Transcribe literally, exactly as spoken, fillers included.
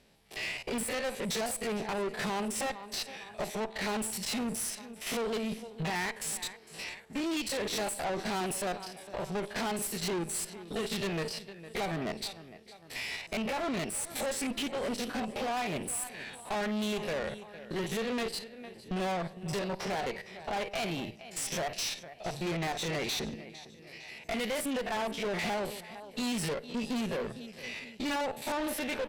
Instead of adjusting our concept of what constitutes fully vaxxed, we need to adjust our concept of what constitutes legitimate government. And governments forcing people into compliance are neither legitimate nor democratic by any stretch of the imagination. And it isn't about your health either. either. You know, pharmaceutical